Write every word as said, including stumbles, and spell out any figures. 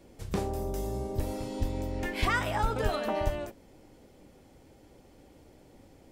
Hej Aldun!